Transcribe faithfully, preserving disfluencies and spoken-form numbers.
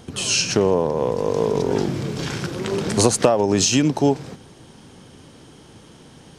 Що заставили жінку